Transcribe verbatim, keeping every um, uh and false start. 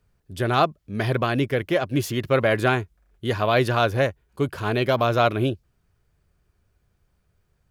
جناب، مہربانی کر کے اپنی سیٹ پر بیٹھ جائیں۔ یہ ہوائی جہاز ہے، کوئی کھانے کا بازار نہیں!